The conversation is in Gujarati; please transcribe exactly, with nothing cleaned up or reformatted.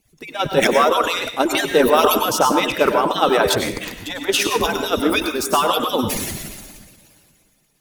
તહેવારોને અન્ય તહેવારોમાં સામેલ કરવામાં આવ્યા છે જે વિશ્વભરના વિવિધ વિસ્તારોમાં ઉજવે